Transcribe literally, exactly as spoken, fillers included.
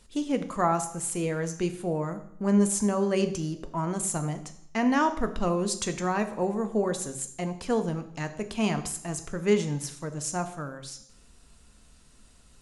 He had crossed the Sierras before, when the snow lay deep on the summit, and now proposed to drive over horses and kill them at the camps as provisions for the sufferers.